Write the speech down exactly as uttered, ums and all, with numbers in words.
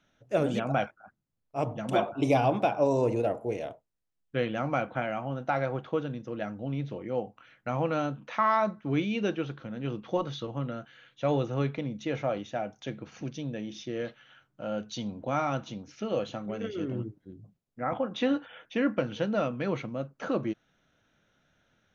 呃，一百两百块，啊，不，两百块，两百哦，有点贵啊。对，两百块，然后呢，大概会拖着你走两公里左右，然后呢，它唯一的就是可能就是拖的时候呢，小伙子会跟你介绍一下这个附近的一些呃景观啊、景色相关的一些东西，嗯，然后其实其实本身呢没有什么特别。